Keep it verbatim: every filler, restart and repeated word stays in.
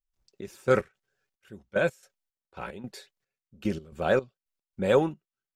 Uthr, rhywbeth, paent, gilfael, mewn,